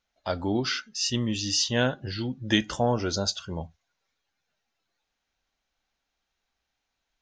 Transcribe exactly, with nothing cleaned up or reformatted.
À gauche, six musiciens jouent d'étranges instruments.